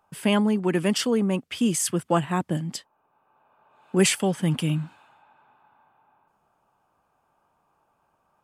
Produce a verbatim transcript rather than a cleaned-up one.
the family would eventually make peace with what happened. Wishful thinking.